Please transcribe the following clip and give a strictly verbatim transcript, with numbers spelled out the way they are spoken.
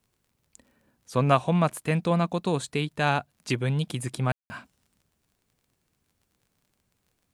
そんな本末転倒なことをしていた自分に気づきました。